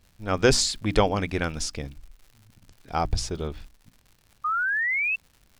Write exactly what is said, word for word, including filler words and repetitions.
Now this we don't want to get on the skin. Opposite of